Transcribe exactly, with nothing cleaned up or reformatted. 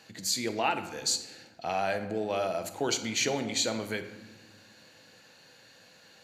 You can see a lot of this, uh, and we'll, uh, of course, be showing you some of it